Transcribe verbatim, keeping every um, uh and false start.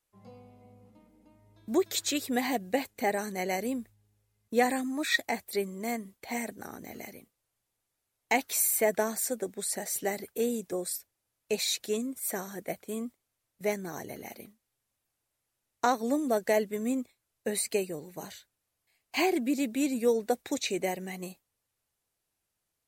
Bu kiçik məhəbbət təranələrim, yaranmış ətrindən tər nanələrin. Əks sədasıdır bu səslər ey dost, eşqin, səadətin və nalələrin. Ağlımla qəlbimin özgə yolu var. Hər biri bir yolda puç edər məni.